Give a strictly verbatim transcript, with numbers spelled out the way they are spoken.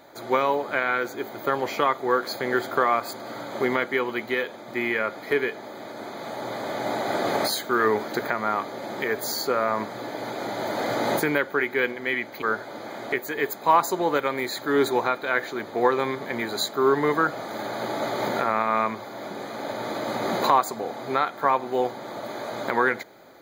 As well as, if the thermal shock works, fingers crossed, we might be able to get the uh, pivot screw to come out. It's um, it's in there pretty good, and it may be it's it's possible that on these screws we'll have to actually bore them and use a screw remover. Um, possible, not probable, and we're gonna.